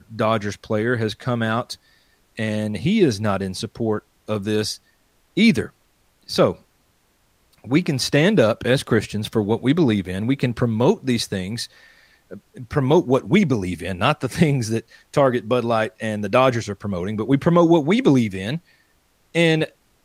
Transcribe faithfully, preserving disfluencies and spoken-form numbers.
Dodgers player has come out, and he is not in support of this either. So we can stand up as Christians for what we believe in. We can promote these things, promote what we believe in, not the things that Target, Bud Light, and the Dodgers are promoting, but we promote what we believe in. And